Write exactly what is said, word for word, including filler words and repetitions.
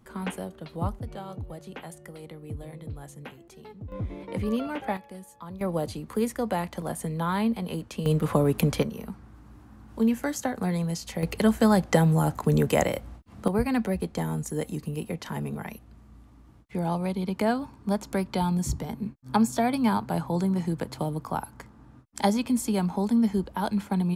concept of walk the dog wedgie escalator we learned in lesson eighteen. If you need more practice on your wedgie, please go back to lesson nine and eighteen before we continue. When you first start learning this trick, it'll feel like dumb luck when you get it, but we're going to break it down so that you can get your timing right. If you're all ready to go, let's break down the spin. I'm starting out by holding the hoop at twelve o'clock. As you can see, I'm holding the hoop out in front of me